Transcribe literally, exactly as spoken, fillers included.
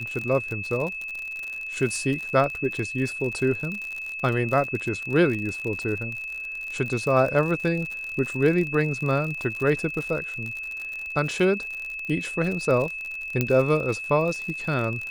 should love himself, should seek that which is useful to him, I mean that which is really useful to him, should desire everything which really brings man to greater perfection, and should, each for himself, endeavour as far as he can